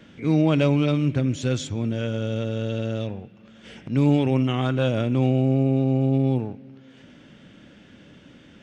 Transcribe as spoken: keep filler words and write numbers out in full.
ولو لم تمسسه نار نور على نور